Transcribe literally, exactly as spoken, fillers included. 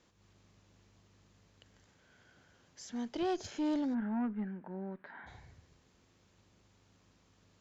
смотреть фильм робин гуд